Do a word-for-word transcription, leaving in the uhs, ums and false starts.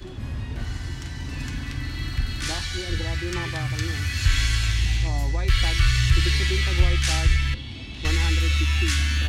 Bakit ang grabe yung mga bakal niya. Uh, white tag, ibig sabihin pag white tag one hundred fifty.